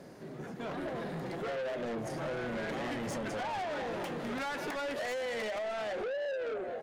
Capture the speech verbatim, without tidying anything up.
Congratulations. Hey, all right. Woo.